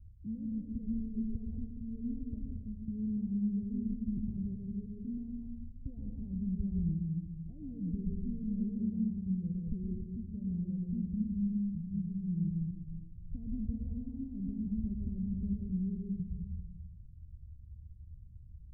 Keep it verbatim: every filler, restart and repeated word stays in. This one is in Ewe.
Nyɔnu kple mɔlekɔ tsitsiwo nye tɔxɔ tsitsiwo nɔ anyi ɖe nuɖuɖu aɖe si wotsina to atsaɖiɖoa me eye ɖeviwo nɔ wo nɔ asi le toe sisɔna le kuɖiɖi vivi me. Tsaɖibɔla hã nye Ghana ƒe tsaɖiƒe si woɖi.